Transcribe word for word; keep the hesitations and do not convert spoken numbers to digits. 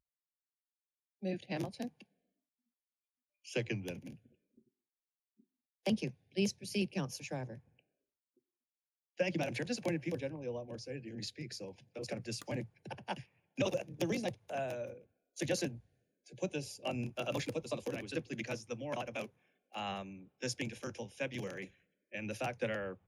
Moved Hamilton. Second that amendment. Thank you. Please proceed, Councillor Shriver. Thank you, Madam Chair. I'm disappointed. People are generally a lot more excited to hear me speak, so that was kind of disappointing. No, the, the reason I uh, suggested to put this on uh, a motion to put this on the floor tonight was simply because the more about um, this being deferred till February, and the fact that our